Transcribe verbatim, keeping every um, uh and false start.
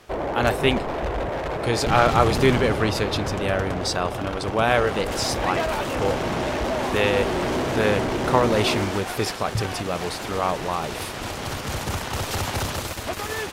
And I think, because I, I was doing a bit of research into the area myself, and I was aware of its like, but the the correlation with physical activity levels throughout life